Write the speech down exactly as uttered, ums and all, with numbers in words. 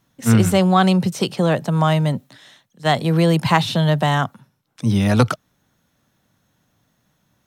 Is, mm. is there one in particular at the moment that you're really passionate about? Yeah, look,